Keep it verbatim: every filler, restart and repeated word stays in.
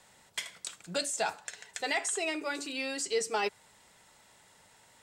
Good stuff. The next thing I'm going to use is my